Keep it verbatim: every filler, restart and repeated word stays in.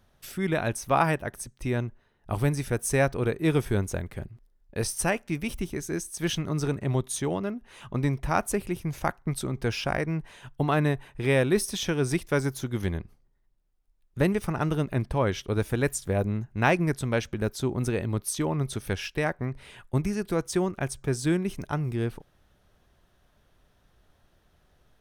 Gefühle als Wahrheit akzeptieren, auch wenn sie verzerrt oder irreführend sein können. Es zeigt, wie wichtig es ist, zwischen unseren Emotionen und den tatsächlichen Fakten zu unterscheiden, um eine realistischere Sichtweise zu gewinnen. Wenn wir von anderen enttäuscht oder verletzt werden, neigen wir zum Beispiel dazu, unsere Emotionen zu verstärken und die Situation als persönlichen Angriff